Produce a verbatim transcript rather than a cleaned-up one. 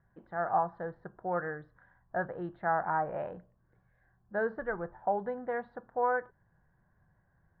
are also supporters of H R I A. Those that are withholding their support